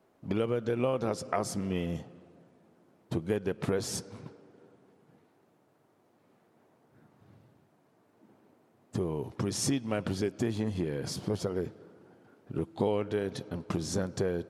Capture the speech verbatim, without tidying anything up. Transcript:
Beloved, the Lord has asked me to get the press to precede my presentation here, especially recorded and presented